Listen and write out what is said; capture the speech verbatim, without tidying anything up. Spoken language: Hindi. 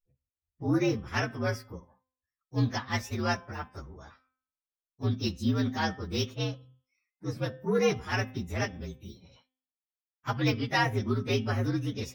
पूरे भारतवर्ष को उनका आशीर्वाद प्राप्त हुआ। उनके जीवन काल को देखें तो उसमें पूरे भारत की झलक मिलती है। अपने पिता से गुरु तेग बहादुर जी के